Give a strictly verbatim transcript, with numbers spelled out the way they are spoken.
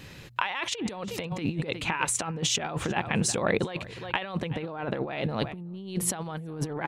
I actually don't think that you get cast on the show for that kind of story. Like, I don't think they go out of their way and they're like, we need someone who was arrested